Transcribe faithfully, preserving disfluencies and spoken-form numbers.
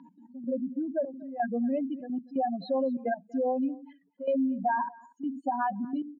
sempre di più per offrire argomenti che non siano solo migrazioni, temi da fissabili